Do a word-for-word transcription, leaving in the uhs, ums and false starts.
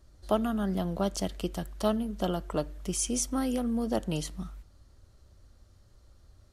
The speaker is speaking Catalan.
Responen al llenguatge arquitectònic de l'eclecticisme i el modernisme.